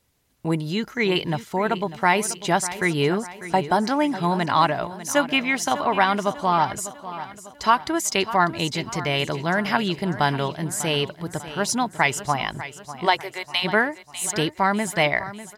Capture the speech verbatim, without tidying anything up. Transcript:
when you create an affordable price just for you by bundling home and auto. So give yourself a round of applause. Talk to a State Farm agent today to learn how you can bundle and save with a personal price plan. Like a good neighbor, State Farm is there.